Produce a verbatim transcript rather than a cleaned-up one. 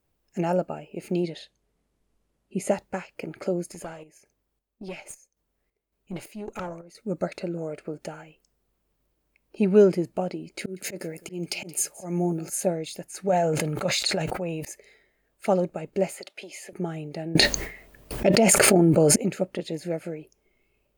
An alibi, if needed. He sat back and closed his eyes. Yes, in a few hours Roberta Lord will die. He willed his body to trigger the intense hormonal surge that swelled and gushed like waves, followed by blessed peace of mind, and a desk phone buzz interrupted his reverie.